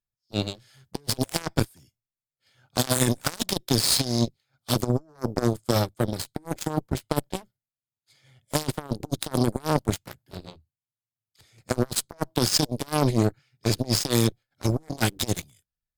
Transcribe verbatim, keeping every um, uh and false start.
Mm-hmm. There's an apathy. Uh, and I get to see uh, the world both uh, from a spiritual perspective and from a boots on the ground perspective. Mm-hmm. And what sparked us sitting down here is me saying, uh, we're not getting it.